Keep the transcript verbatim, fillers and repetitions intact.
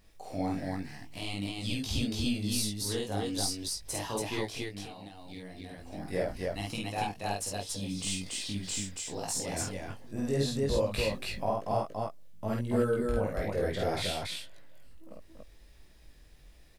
corner, and, and you can use, use rhythms to help, to help your kid know you're in their corner. Yeah, yeah. And I think, and that, I think that that's, that's a huge, huge, huge lesson. Yeah, yeah. This, this book, book on, on, on, on your, your point right there, Josh, Josh